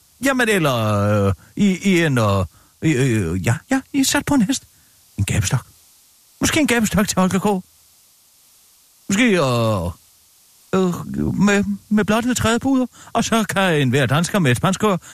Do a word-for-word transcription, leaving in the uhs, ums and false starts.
Jamen, eller øh, i, i en... Øh, øh, ja, ja, I er sat på en hest. En gabestok. Måske en gabestok til Holger K. Måske øh, øh, med, med blottede trædepuder. Og så kan en hver dansker med et spanskør